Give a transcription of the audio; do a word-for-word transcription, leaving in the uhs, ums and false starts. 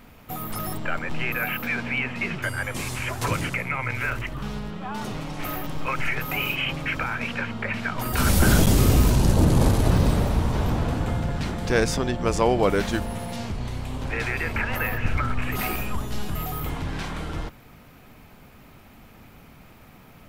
Damit jeder spürt, wie es ist, wenn einem die Zukunft genommen wird. Und für dich spare ich das Beste auf Partner. Der ist doch nicht mehr sauber, der Typ. Wer will denn keine Smart City?